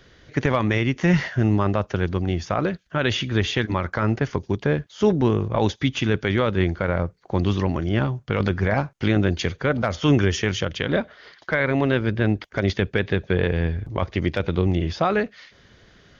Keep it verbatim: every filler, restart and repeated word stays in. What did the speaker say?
câteva merite în mandatele domniei sale, are și greșeli marcante făcute sub auspiciile perioadei în care a condus România, o perioadă grea, plină de încercări, dar sunt greșeli și acelea, care rămân evident ca niște pete pe activitatea domniei sale.